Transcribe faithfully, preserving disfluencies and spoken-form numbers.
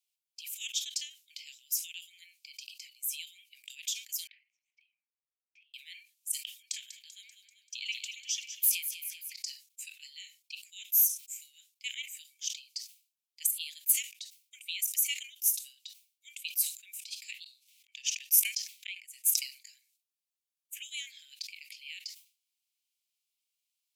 Die Fortschritte und Herausforderungen der Digitalisierung im deutschen Gesundheitssystem. Themen sind unter anderem die elektronische Patientenakte für alle, die kurz vor der Einführung steht, das E-Rezept und wie es bisher genutzt wird und wie zukünftig K I unterstützend eingesetzt werden kann. Florian Hartke erklärt: